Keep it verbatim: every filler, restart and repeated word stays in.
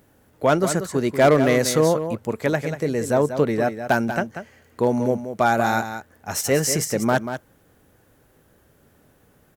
¿Cuándo se adjudicaron eso y por qué la gente les da autoridad tanta como para hacer sistemática